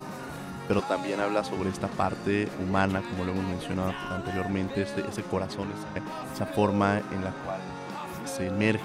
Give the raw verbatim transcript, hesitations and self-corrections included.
pero también habla sobre esta parte humana, como lo hemos mencionado anteriormente, ese, ese corazón, esa, esa forma en la cual se emerge